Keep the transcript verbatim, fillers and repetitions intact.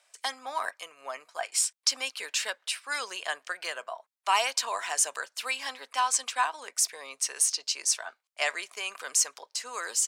and more in one place to make your trip truly unforgettable. Viator has over three hundred thousand travel experiences to choose from. Everything from simple tours